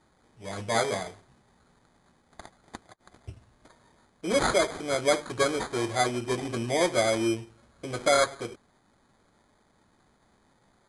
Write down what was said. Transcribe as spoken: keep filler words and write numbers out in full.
Y by Y. In this section, I'd like to demonstrate how you get even more value from the fact that